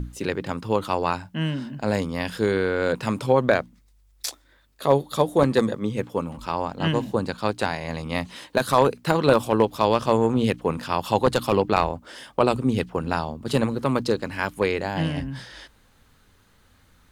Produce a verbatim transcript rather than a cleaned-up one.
สิเลยไปทำโทษเขาวะอะไรอย่างเงี้ยคือทำโทษแบบเขาเขาควรจะแบบมีเหตุผลของเขาอ่ะเราก็ควรจะเข้าใจอะไรเงี้ยแล้วเขาถ้าเราเคารพเขาว่าเขามีเหตุผลเขาเขาก็จะเคารพเราว่าเราก็มีเหตุผลเราเพราะฉะนั้นมันก็ต้องมาเจอกันฮาล์ฟเวย์ได้